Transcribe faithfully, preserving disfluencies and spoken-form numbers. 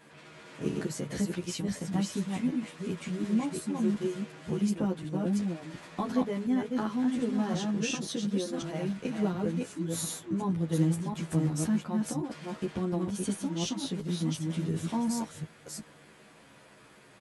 Et que cette réflexion, cette inquiétude est une immense nouveauté pour l'histoire du monde. André Damien a rendu hommage au chancelier honoraire Édouard Bonnefoux, membre de l'Institut pendant cinquante ans et pendant dix-sept ans chancelier de l'Institut de France.